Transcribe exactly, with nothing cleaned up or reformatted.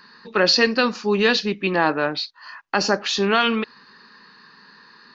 Presenten fulles bipinnades, excepcionalment